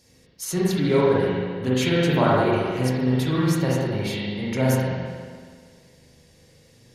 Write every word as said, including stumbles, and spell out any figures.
Since reopening, the Church of Our Lady has been a tourist destination in Dresden.